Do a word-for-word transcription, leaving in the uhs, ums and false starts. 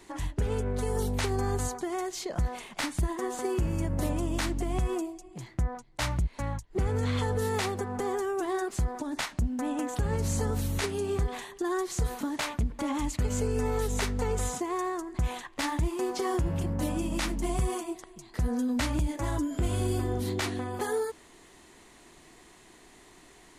Make you feel special as I see you, baby. Never have I ever been around someone who makes life so free and life so fun. And as crazy as it may sound, I ain't joking, baby. Cause when I'm in the